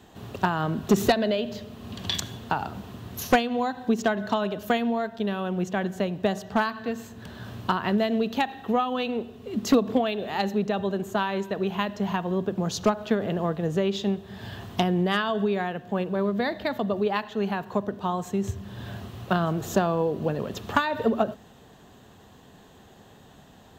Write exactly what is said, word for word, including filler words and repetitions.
um, disseminate uh, framework. We started calling it framework, you know, and we started saying best practice. Uh, and then we kept growing to a point as we doubled in size that we had to have a little bit more structure and organization. And now we are at a point where we're very careful, but we actually have corporate policies. Um, so whether it's private, uh,